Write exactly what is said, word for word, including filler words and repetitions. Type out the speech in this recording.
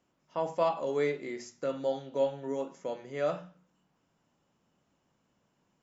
how far away is Temenggong Road from here